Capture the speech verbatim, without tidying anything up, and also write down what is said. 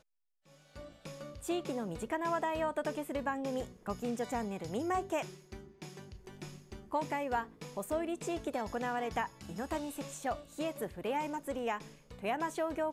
地域の身近な話題をお届けする番組、ご近所チャンネルみんま池。今回は細入地域で行われた猪谷関所飛越ふれあい祭りや富山商業